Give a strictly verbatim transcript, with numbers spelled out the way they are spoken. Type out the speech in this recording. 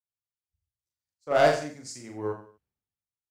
So as you can see, we're